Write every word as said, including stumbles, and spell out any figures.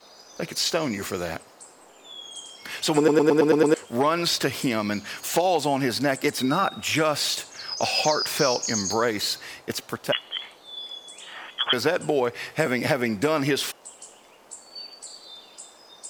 They could stone you for that. So when the runs to him and falls on his neck, it's not just a heartfelt embrace, it's protection. Because that boy, having having done his